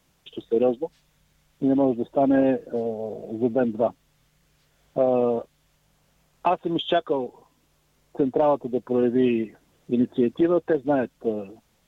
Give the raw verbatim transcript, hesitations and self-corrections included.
нещо сериозно и не може да стане а, за ден-два. А, аз съм изчакал централата да прояви инициатива. Те знаят а,